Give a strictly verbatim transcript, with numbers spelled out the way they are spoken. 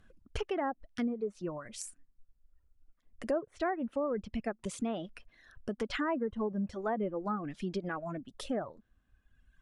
Pick it up, and it is yours." The goat started forward to pick up the snake, but the tiger told him to let it alone if he did not want to be killed.